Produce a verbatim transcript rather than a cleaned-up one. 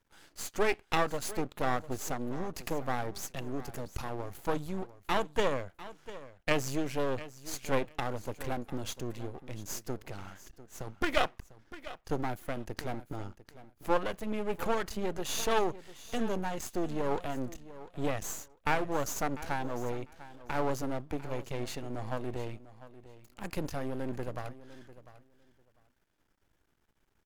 straight out of Stuttgart with some Rutical vibes and Rutical power for you out there. As usual, straight out of the Klempner studio in Stuttgart. So big up to my friend the Klempner for letting me record here the show in the nice studio. And yes, I was some time away. I was on a big vacation, on a holiday. I can tell you a little bit about